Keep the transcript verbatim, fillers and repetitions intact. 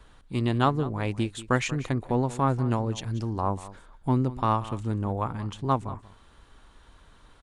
In another way, the expression can qualify the knowledge and the love on the part of the knower and lover.